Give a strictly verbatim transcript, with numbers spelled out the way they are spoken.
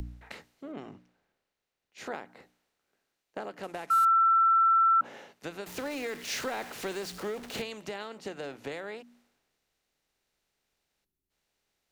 Hmm. Trek. That'll come back. The, the three-year trek for this group came down to the very